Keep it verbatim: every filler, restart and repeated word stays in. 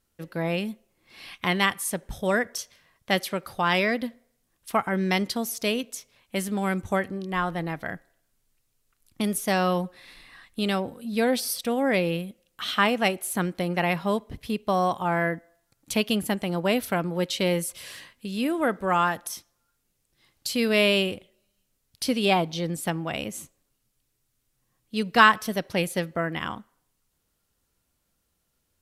of gray and that support that's required for our mental state is more important now than ever. And so, you know, your story highlights something that I hope people are taking something away from, which is you were brought to a to the edge in some ways. You got to the place of burnout.